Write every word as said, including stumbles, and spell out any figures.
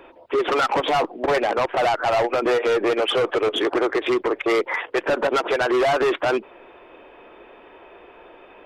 que es una cosa buena, ¿no?, para cada uno de, de nosotros. Yo creo que sí, porque de tantas nacionalidades, tan